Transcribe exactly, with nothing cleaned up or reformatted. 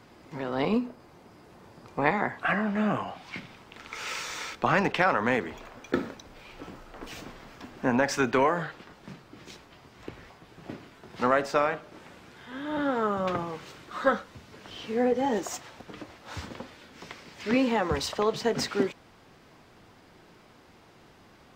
Really? Where? I don't know. Behind the counter, maybe. And next to the door. On the right side. Oh. Huh. Here it is. Three hammers, Phillips head screw.